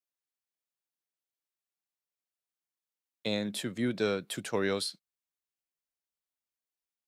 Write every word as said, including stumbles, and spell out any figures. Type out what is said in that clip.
And to view the tutorials